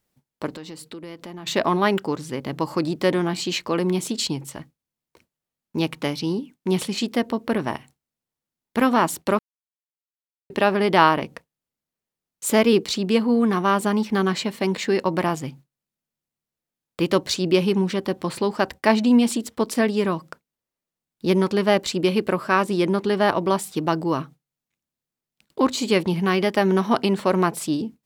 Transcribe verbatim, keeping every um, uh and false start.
protože studujete naše online kurzy nebo chodíte do naší školy Měsíčnice. Někteří mě slyšíte poprvé. Pro vás pro připravili dárek. Sérii příběhů navázaných na naše feng shui obrazy. Tyto příběhy můžete poslouchat každý měsíc po celý rok. Jednotlivé příběhy prochází jednotlivé oblasti Bagua. Určitě v nich najdete mnoho informací,